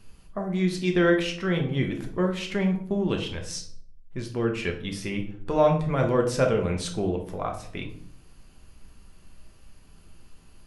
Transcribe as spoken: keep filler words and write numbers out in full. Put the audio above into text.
argues either extreme youth or extreme foolishness. His lordship, you see, belonged to my Lord Sutherland's school of philosophy.